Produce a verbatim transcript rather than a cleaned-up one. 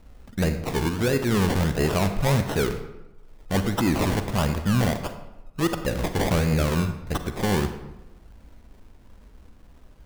Make sure radio and data pointer. And produce the client mod, which is also known as the code.